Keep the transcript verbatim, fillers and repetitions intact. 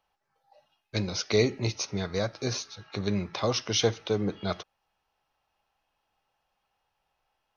Wenn das Geld nichts mehr wert ist, gewinnen Tauschgeschäfte mit Naturalien.